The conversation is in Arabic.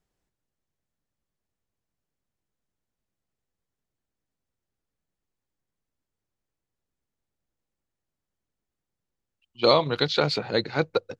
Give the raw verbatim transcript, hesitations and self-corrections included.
اه ما كانش احسن حاجه حتى.